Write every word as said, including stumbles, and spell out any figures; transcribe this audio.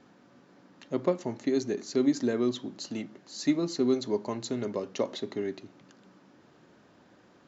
Apart from fears that service levels would slip, civil servants were concerned about job security.